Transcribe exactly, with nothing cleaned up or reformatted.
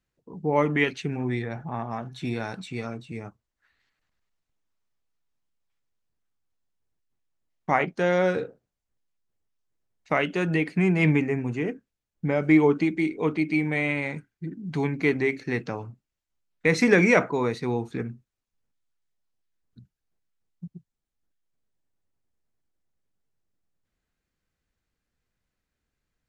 War भी अच्छी movie है, हाँ जी हाँ जी हाँ जी हाँ। फाइटर, फाइटर देखनी नहीं मिली मुझे। मैं अभी ओटीपी ओटीटी में ढूंढ के देख लेता हूँ। कैसी लगी आपको वैसे वो फिल्म?